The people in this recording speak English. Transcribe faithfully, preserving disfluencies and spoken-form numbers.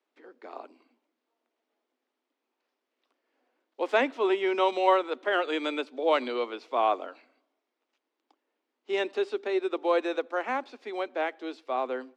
Fear God. Well, thankfully, you know more apparently than this boy knew of his father. He anticipated, the boy did, that perhaps if he went back to his father,